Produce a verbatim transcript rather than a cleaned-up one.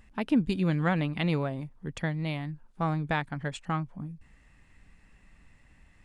I can beat you in running anyway, returned Nan, falling back on her strong point.